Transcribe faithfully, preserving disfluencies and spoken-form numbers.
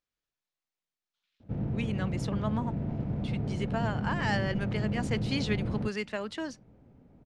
Oui, non, mais sur le moment, tu te disais pas: «Ah, elle me plairait bien cette fille, je vais lui proposer de faire autre chose»?